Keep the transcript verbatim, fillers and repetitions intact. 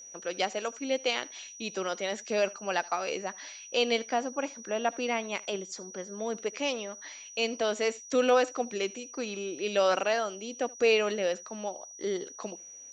ejemplo, ya se lo filetean y tú no tienes que ver como la cabeza. En el caso, por ejemplo, de la piraña, el zumpe es muy pequeño, entonces tú lo ves completico y, y lo ves redondito, pero le ves como, l- como